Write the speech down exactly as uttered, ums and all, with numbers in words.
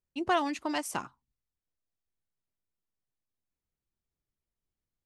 Nem para onde começar.